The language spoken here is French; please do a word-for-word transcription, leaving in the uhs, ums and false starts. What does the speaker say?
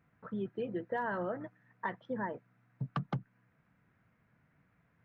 propriété de Tahaon à Pirrae.